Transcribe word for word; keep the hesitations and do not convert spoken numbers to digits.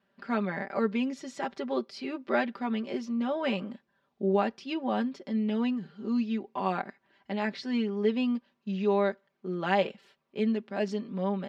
breadcrumber or being susceptible to breadcrumbing is knowing what you want and knowing who you are and actually living your life in the present moment.